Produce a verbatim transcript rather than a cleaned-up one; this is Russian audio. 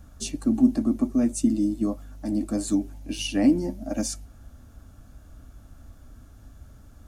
как будто бы поглотили ее, а не козу. Женя рас...